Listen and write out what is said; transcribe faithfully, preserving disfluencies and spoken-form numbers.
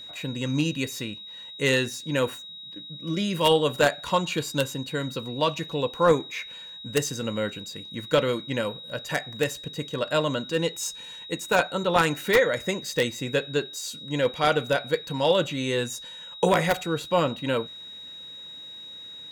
the immediacy is, you know, f- leave all of that consciousness in terms of logical approach. This is an emergency. You've got to, you know, attack this particular element. And it's it's that underlying fear, I think, Stacey, that that's, you know, part of that victimology is, oh, I have to respond, you know.